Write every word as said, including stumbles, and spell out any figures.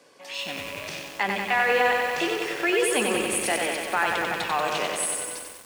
and the area increasingly studied by dermatologists.